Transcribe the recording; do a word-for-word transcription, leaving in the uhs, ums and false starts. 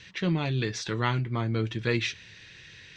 Structure my list around my motivation.